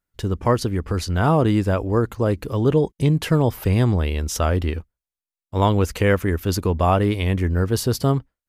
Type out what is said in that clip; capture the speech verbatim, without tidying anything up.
to the parts of your personality that work like a little internal family inside you. Along with care for your physical body and your nervous system,